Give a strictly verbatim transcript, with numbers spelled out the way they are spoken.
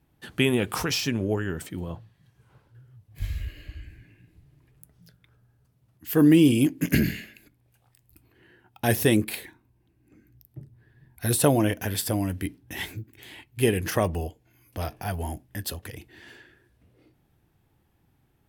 being a Christian warrior, if you will? For me, I think I just don't want to. I just don't want to be get in trouble, but I won't. It's okay.